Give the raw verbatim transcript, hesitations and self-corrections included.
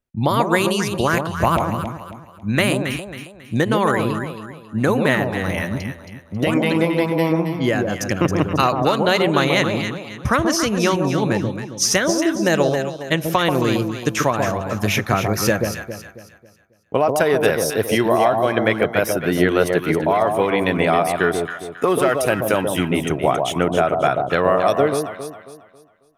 Ma Rainey's Black Bottom, Mank, Minari, Nomadland, Ding, ding, ding, ding, ding. Yeah, that's gonna win. Uh, One Night in Miami, Promising Young Woman, Sound of Metal, and finally, The Trial of the Chicago Seven. Well, I'll tell you this. If you are going to make a Best of the Year list, if you are voting in the Oscars, those are ten films you need to watch, no doubt about it. There are others.